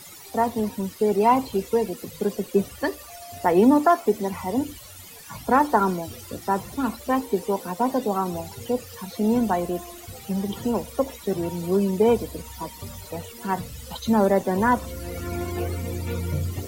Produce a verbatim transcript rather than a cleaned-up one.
Австралийн хүнсээр яаж хийх вэ гэдэг төвлөрөлд хэлсэн. За энэ удаад бид нэр харин Австралид байгаа монголчууд, за зөвхөн Австралид гэлгүй гадаадд байгаа монголчууд цар шинийн баярыг тэмдэглэхийн утга учир ер нь юу юм бэ гэдэг тухайд ярилцахаар зочноо ураад байна.